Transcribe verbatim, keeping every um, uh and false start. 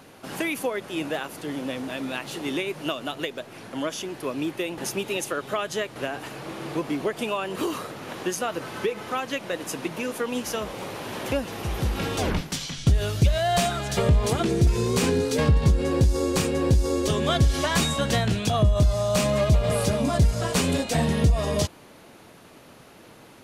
three forty in the afternoon. I'm, I'm actually late. No, not late, but I'm rushing to a meeting. This meeting is for a project that we'll be working on. This is not a big project, but it's a big deal for me, so yeah. Girls grow up so much faster than more. So much faster than more.